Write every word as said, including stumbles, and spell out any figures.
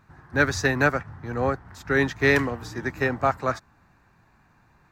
never say never, you know. Strange came, obviously they came back last